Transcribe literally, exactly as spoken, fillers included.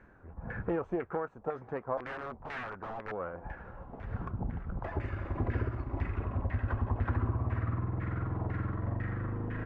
And you'll see, of course, it doesn't take hardly any power to drive away.